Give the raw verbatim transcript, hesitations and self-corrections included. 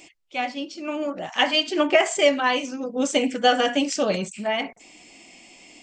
Que a gente não, a gente não quer ser mais o, o centro das atenções, né?